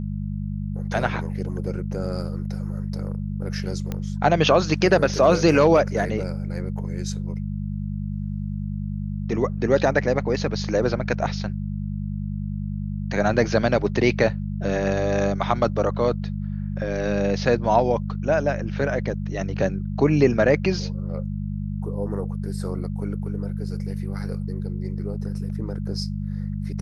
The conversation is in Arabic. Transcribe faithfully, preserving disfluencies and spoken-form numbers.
انت انا ح... من غير المدرب ده انت ما انت مالكش لازمه اصلا. انا مش قصدي كده، انت بس عندك قصدي اللي هو عندك يعني لعيبه لعيبه كويسه برضه. دلوقتي دلوقتي عندك لعيبه كويسه، بس اللعيبه زمان كانت احسن. انت كان عندك زمان ابو تريكه، آه محمد بركات، آه سيد معوق. لا لا، الفرقه كانت يعني كان كل المراكز. هو ك- اه ما انا كنت لسه اقول لك، كل كل مركز هتلاقي فيه واحد او اتنين جامدين. دلوقتي هتلاقي فيه مركز فيه